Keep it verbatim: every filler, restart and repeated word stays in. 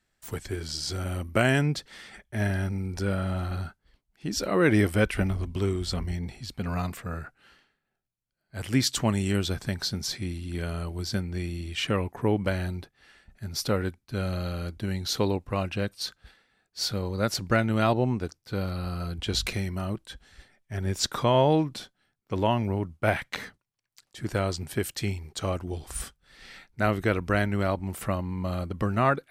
with his uh, band, and uh, he's already a veteran of the blues. I mean, he's been around for at least twenty years, I think, since he uh, was in the Sheryl Crow band and started uh, doing solo projects. So that's a brand new album that uh, just came out, and it's called The Long Road Back, two thousand fifteen, Todd Wolfe. Now we've got a brand new album from uh, the Bernard